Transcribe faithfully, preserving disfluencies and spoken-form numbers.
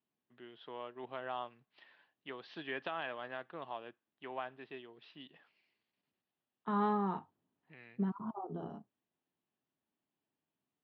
比如说如何让有视觉障碍的玩家更好的游玩这些游戏。啊，嗯，蛮好的。